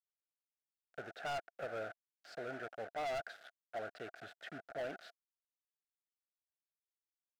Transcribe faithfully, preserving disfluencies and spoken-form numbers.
For the top of a cylindrical box, all it takes is two points